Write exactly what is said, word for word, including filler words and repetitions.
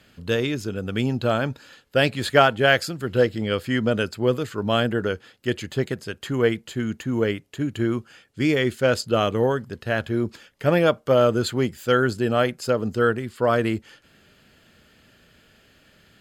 days. And in the meantime, thank you, Scott Jackson, for taking a few minutes with us. Reminder to get your tickets at two eight two, two eight two two, v a fest dot org. The Tattoo coming up uh, this week, Thursday night, seven thirty, Friday,